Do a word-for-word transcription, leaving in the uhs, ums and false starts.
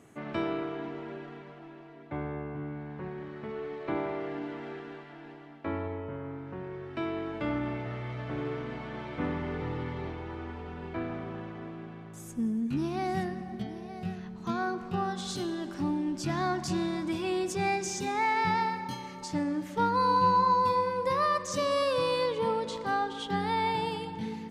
思念划破时空交织的界限，尘封的记忆如潮水